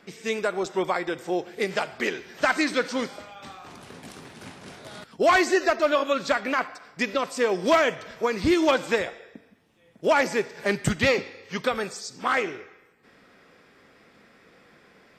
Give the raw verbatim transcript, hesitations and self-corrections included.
thing that was provided for in that bill. That is the truth. Why is it that Honorable Jagannath did not say a word when he was there? Why is it? And today you come and smile.